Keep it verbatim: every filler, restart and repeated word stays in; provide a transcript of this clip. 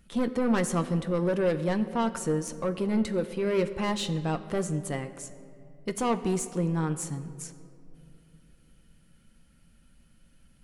Can't throw myself into a litter of young foxes or get into a fury of passion about pheasants' eggs. It's all beastly nonsense.